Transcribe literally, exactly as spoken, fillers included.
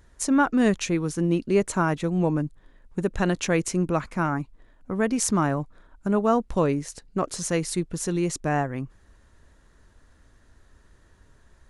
Sir Matt Murtry was a neatly attired young woman with a penetrating black eye, a ready smile, and a well-poised, not to say supercilious bearing.